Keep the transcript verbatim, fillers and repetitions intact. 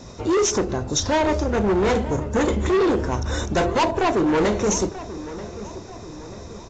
Isto tako, što je retrogradni Merkur? Prilika da popravimo neke situacije